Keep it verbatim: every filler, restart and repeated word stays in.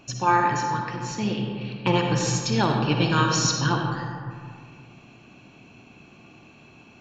as far as one could see, and it was still giving off smoke.